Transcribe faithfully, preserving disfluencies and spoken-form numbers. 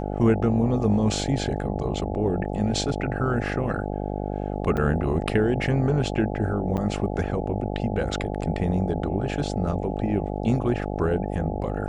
who had been one of the most seasick of those aboard, and assisted her ashore, put her into a carriage and ministered to her wants with the help of a tea basket containing the delicious novelty of English bread and butter.